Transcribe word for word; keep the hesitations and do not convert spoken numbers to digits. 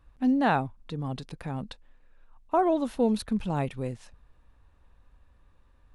"And now," demanded the Count, "are all the forms complied with?"